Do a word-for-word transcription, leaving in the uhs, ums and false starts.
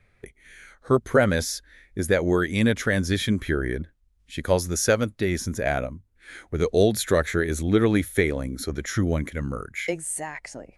Her premise is that we're in a transition period, she calls it the seventh day since Adam, where the old structure is literally failing so the true one can emerge. Exactly.